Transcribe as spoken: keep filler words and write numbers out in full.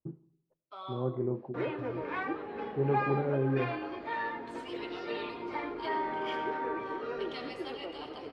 No, qué Oh, locura, qué locura la vida. sí, no, pero lo importante es que a pesar de todas estas